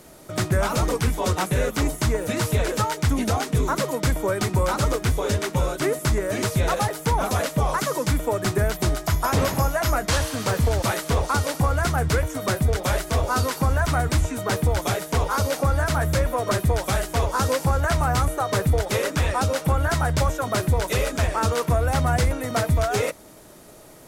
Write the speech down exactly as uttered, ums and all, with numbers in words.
I don't go be for the devil. This year, this year, don't do, don't do. I don't go be for anybody. I don't go be for anybody. This year, this year, I might fall. I might fall. I don't go be for the devil. I go collect my blessing by force. By force. I go collect my breakthrough by force. By force. I go collect my riches by force. By force. I go collect my favor by force. By force. I go collect my answer by force. Amen. I go collect my portion by force. Amen. I go collect my healing by force.